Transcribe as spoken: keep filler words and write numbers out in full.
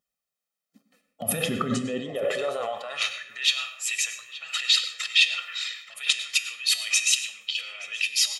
En fait, le cold emailing a plusieurs avantages. Déjà, c'est que ça coûte pas très, très cher. En fait, les outils aujourd'hui sont accessibles donc, euh, avec une centaine